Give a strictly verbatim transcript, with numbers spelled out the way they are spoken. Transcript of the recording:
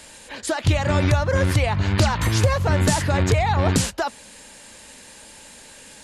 Сокирую в руці, то Штефан захотів, то